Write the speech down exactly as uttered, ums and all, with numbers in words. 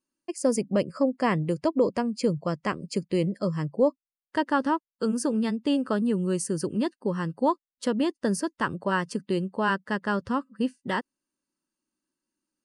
Do dịch bệnh không cản được tốc độ tăng trưởng quà tặng trực tuyến ở Hàn Quốc. KakaoTalk, ứng dụng nhắn tin có nhiều người sử dụng nhất của Hàn Quốc, cho biết tần suất tặng quà trực tuyến qua KakaoTalk Gift đã